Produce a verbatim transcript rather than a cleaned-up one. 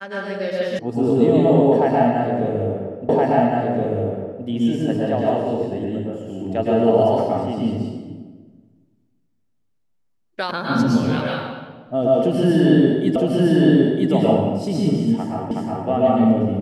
他的那个身不是，因为我看那个看那个李世成教授写的一本书，叫做《老场信息》。啊？什么呀？呃，就是一种就是一种信息场，不知道你有没有听